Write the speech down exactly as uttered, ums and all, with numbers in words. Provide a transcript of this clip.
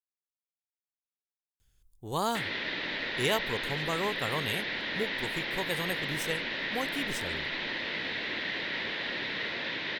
ৱাহ! এয়া প্ৰথমবাৰৰ কাৰণে মোক প্ৰশিক্ষক এজনে সুধিছে মই কি বিচাৰোঁ।